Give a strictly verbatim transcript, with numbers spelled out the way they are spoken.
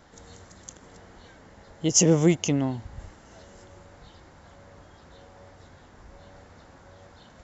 я тебя выкину